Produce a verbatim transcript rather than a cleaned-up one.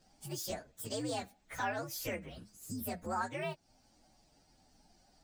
to the show. Today we have Carl Sjögren. He's a blogger